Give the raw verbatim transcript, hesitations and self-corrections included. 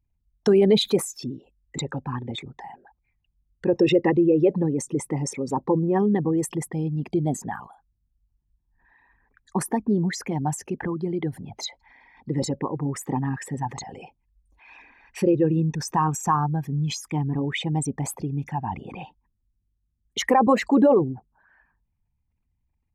To je neštěstí, řekl pán ve žlutém, protože tady je jedno, jestli jste heslo zapomněl, nebo jestli jste je nikdy neznal. Ostatní mužské masky proudily dovnitř. Dveře po obou stranách se zavřely. Fridolín tu stál sám v mnišském rouše mezi pestrými kavalíry. Škrabošku dolů!